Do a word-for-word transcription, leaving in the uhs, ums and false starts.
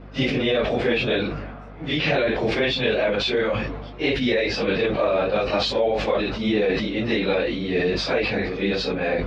definere professionel. Vi kalder det professionel amatør. F I A, som er dem, der, der står for det, de, de inddeler i tre kategorier, som er